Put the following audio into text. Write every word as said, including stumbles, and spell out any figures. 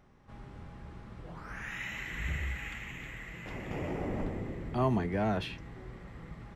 Oh my gosh.